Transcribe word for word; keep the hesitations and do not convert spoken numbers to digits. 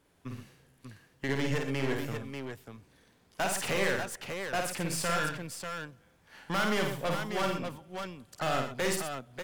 You're going to be hitting me with them. me with them. That's care. That's care. That's concern. That's concern. Remind me of, of Remind one, of one uh, base, uh,